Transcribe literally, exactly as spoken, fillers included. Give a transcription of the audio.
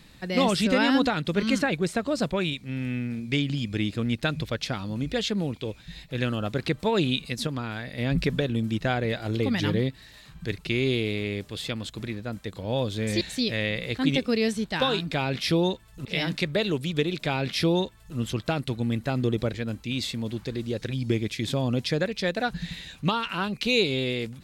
Adesso, no, ci teniamo eh? tanto perché mm. sai, questa cosa poi mh, dei libri che ogni tanto facciamo mi piace molto, Eleonora, perché poi insomma è anche bello invitare a leggere, no? Perché possiamo scoprire tante cose, sì, sì, eh, e tante curiosità. Poi il calcio, okay. È anche bello vivere il calcio non soltanto commentando le partite tantissimo, tutte le diatribe che ci sono eccetera eccetera, ma anche